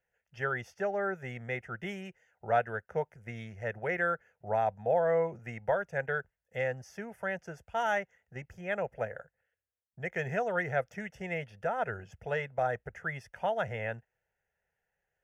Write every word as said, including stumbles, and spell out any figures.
Jerry Stiller, the maitre d', Roderick Cook, the head waiter, Rob Morrow, the bartender, and Sue Francis Pye, the piano player. Nick and Hillary have two teenage daughters, played by Patrice Callahan